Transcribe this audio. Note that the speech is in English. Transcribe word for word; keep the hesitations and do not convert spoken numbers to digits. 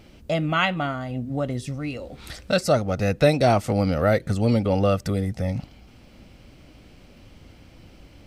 in my mind, what is real. Let's talk about that. Thank God for women, right? Because women gonna love through anything.